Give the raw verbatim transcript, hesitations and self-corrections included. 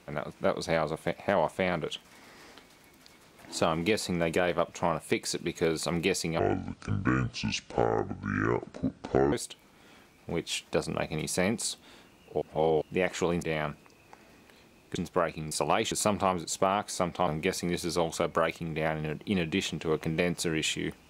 and that was, that was how I, how I found it. So I'm guessing they gave up trying to fix it because I'm guessing oh, the condenser's part of the output post, which doesn't make any sense, or, or the actual down. It's breaking insulation. Sometimes it sparks, sometimes I'm guessing this is also breaking down in, in addition to a condenser issue.